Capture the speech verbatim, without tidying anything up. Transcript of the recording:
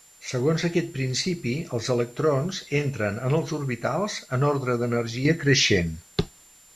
Segons aquest principi, els electrons entren en els orbitals en ordre d'energia creixent.